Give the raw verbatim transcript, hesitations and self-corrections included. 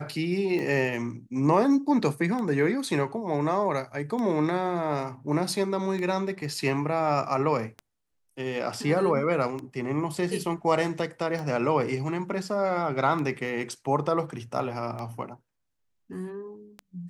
Aquí, eh, no en Punto Fijo donde yo vivo, sino como a una hora, hay como una, una hacienda muy grande que siembra aloe, eh, así aloe Ujú. vera, un- tienen no sé si Sí. son cuarenta hectáreas de aloe, y es una empresa grande que exporta los cristales a- afuera. Mm.